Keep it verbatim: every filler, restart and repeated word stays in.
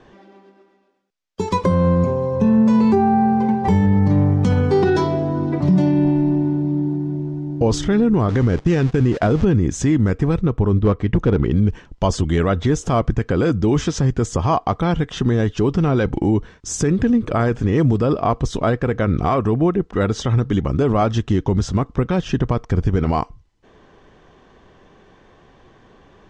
ඔස්ට්‍රේලියානු අගමැති Anthony Albanese මැතිවරණ පොරොන්දුවක් ඉටු කරමින් පසුගේ රජ්‍ය ස්ථාපිත කළ දෝෂ සහිත සහ අකාර්යක්ෂමයයි චෝදනා ලැබූ සෙන්ටලින්ක් ආයතනයේ මුදල් ආපසු අය කරගන්නා රොබෝඩිප් වැඩසටහන පිළිබඳ රාජකීය කොමිසමක් ප්‍රකාශයට පත් කර තිබෙනවා.